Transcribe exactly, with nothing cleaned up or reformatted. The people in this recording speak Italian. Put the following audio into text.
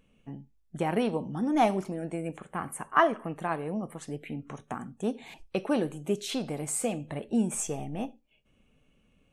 di arrivo, ma non è ultimo in ordine di importanza, al contrario è uno forse dei più importanti, è quello di decidere sempre insieme